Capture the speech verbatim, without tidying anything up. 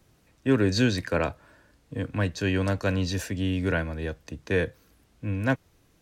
夜じゅうじから、まあ、一応夜中にじ過ぎぐらいまでやっていて、うん、なんか